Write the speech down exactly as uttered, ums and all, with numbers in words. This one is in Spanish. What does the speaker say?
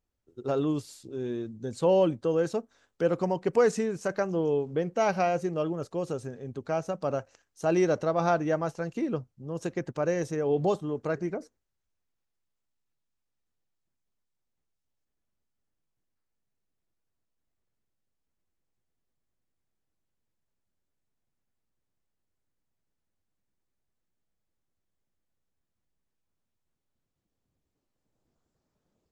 la luz eh, del sol y todo eso, pero como que puedes ir sacando ventaja haciendo algunas cosas en, en tu casa para salir a trabajar ya más tranquilo. No sé qué te parece, o vos lo practicas.